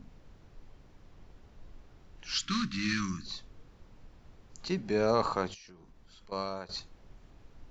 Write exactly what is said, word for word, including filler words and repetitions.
Что делать? Тебя хочу. Спать.